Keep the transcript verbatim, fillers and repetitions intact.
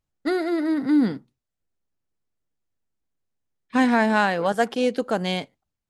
うんうんうんうん。はいはいはい。技系とかね。